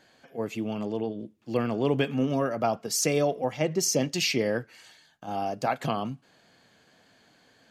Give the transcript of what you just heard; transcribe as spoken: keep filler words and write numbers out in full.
or if you want to little learn a little bit more about the sale, or head to send to share dot com.